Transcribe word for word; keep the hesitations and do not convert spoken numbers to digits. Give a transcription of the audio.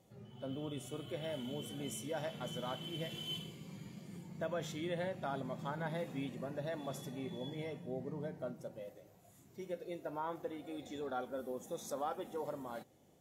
तंदूरी सुर्ख है, मूसली सियाह है, अजराकी है, तबशीर है, ताल मखाना है, बीज बंद है, मस्तगी रोमी है, गोगरू है, कंद सफ़ेद है। ठीक है, तो इन तमाम तरीके की चीज़ों डालकर दोस्तों सवाब जौहर माज